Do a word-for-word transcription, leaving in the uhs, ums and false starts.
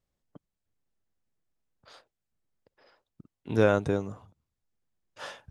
Ya entiendo.